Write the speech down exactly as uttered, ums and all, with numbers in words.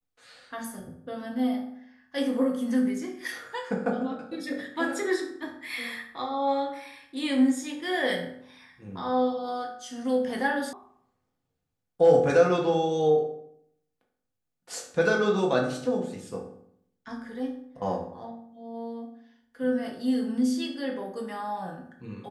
알았어요. 그러면은 아 이게 뭐라고 긴장되지? 아 맞추고 싶 맞추고 싶다. 어 이 음식은 음. 어 주로 배달로 시 어, 배달로도, 배달로도 많이 시켜 먹을 수 있어. 아 그래? 어, 어 어, 그러면 이 음식을 먹으면 음.